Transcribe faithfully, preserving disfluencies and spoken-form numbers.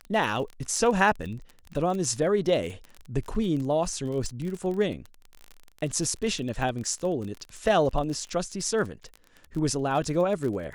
Now, it so happened that on this very day, the queen lost her most beautiful ring, and suspicion of having stolen it fell upon this trusty servant, who was allowed to go everywhere,